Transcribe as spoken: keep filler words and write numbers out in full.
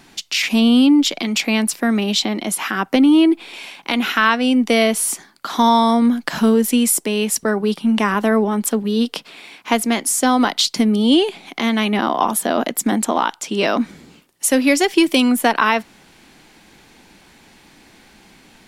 change and transformation is happening, and having this calm, cozy space where we can gather once a week has meant so much to me, and I know also it's meant a lot to you. So here's a few things that I've